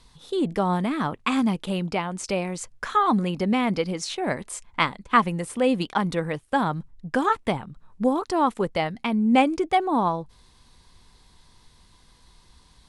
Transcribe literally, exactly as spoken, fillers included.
He'd gone out. Anna came downstairs, calmly demanded his shirts, and, having the slavey under her thumb, got them, walked off with them, and mended them all.